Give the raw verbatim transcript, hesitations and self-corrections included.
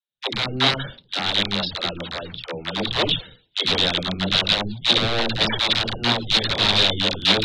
ቡታና ለዓለም ያስተላለፏቸው መልዕክቶች ችግር ያለመመጣጠን፣ የመንፈስ ፍርሃትና የከባቢ አየር ለውጥ